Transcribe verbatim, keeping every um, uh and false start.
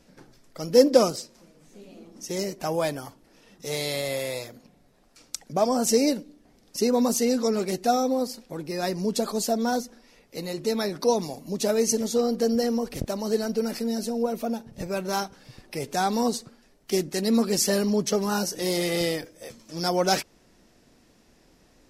¿Contentos? Sí. Sí, está bueno. Eh, vamos a seguir, sí, vamos a seguir con lo que estábamos, porque hay muchas cosas más en el tema del cómo. Muchas veces nosotros entendemos que estamos delante de una generación huérfana, es verdad que estamos, que tenemos que ser mucho más, eh, un abordaje